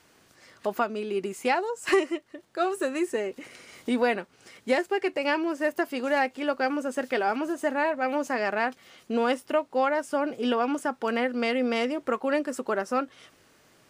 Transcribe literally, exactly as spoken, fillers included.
o familiarizados, ¿cómo se dice? Y bueno, ya después que tengamos esta figura de aquí, lo que vamos a hacer, que lo vamos a cerrar, vamos a agarrar nuestro corazón y lo vamos a poner medio y medio. Procuren que su corazón